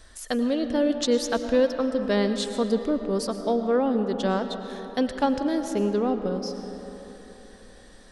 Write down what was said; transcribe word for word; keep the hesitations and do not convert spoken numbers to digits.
And military chiefs appeared on the bench for the purpose of overawing the judge and countenancing the robbers.